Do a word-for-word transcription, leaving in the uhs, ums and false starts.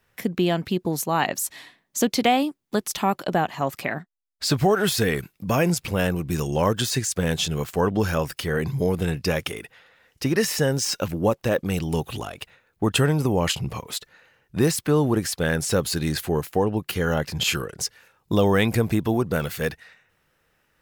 could be on people's lives. So today, let's talk about healthcare. Supporters say Biden's plan would be the largest expansion of affordable healthcare in more than a decade. To get a sense of what that may look like, we're turning to the Washington Post. This bill would expand subsidies for Affordable Care Act insurance. Lower-income people would benefit.